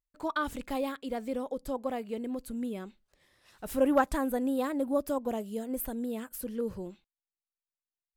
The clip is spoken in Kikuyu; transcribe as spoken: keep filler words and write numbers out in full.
Ko Afrika ya irathiro utongoragio ni mutumia. Bũrũri wa Tanzania niguo utongoragio ni Samia Suluhu.